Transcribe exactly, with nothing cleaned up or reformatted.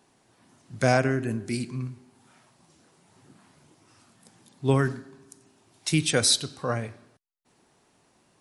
battered and beaten. Lord, teach us to pray.